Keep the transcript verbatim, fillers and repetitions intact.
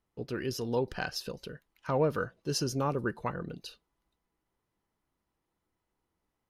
filter is a low-pass filter. However, this is not a requirement.